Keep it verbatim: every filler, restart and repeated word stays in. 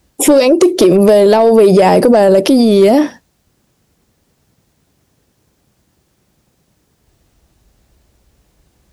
Phương án tiết kiệm về lâu về dài của bà là cái gì á?